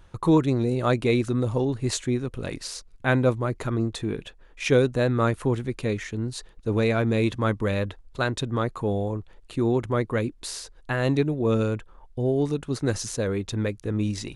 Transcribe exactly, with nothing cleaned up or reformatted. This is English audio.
Accordingly, I gave them the whole history of the place, and of my coming to it, showed them my fortifications, the way I made my bread, planted my corn, cured my grapes, and, in a word, all that was necessary to make them easy.